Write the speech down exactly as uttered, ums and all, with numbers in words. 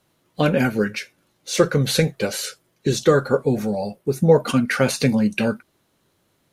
On average, Circumcinctus is darker overall with more contrastingly dark.